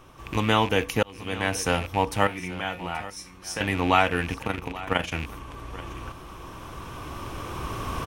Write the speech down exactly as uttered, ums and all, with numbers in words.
Lamelda kills Vanessa while targeting Madlax, sending the latter into clinical depression.